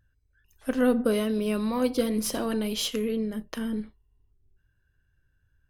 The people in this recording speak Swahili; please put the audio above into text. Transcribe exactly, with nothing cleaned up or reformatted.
Robo ya mia moja ni sawa na ishirini na tano.